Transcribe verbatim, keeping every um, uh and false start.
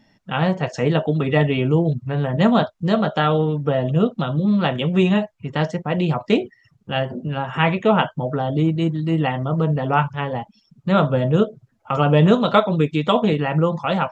Đó, thạc sĩ là cũng bị ra rìa luôn, nên là nếu mà nếu mà tao về nước mà muốn làm giảng viên á thì tao sẽ phải đi học tiếp, là là hai cái kế hoạch, một là đi đi đi làm ở bên Đài Loan, hai là nếu mà về nước, hoặc là về nước mà có công việc gì tốt thì làm luôn khỏi học.